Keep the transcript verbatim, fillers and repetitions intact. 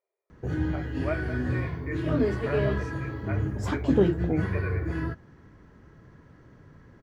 Actualmente, esta temporada de fiestas se sakido pone 行こう。 triste de venir.